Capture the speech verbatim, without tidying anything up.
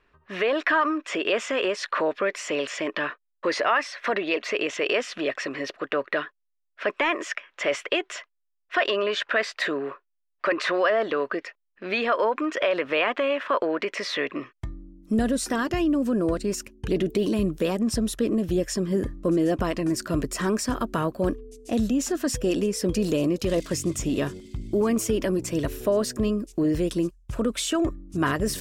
Velkommen til S A S Corporate Sales Center. Hos os får du hjælp til S A S virksomhedsprodukter. For dansk, tast et. For English, press to. Kontoret er lukket. Vi har åbent alle hverdage fra otte til sytten. Når du starter i Novo Nordisk, bliver du del af en verdensomspændende virksomhed, hvor medarbejdernes kompetencer og baggrund er lige så forskellige som de lande, de repræsenterer. Uanset om vi taler forskning, udvikling, produktion, markedsføring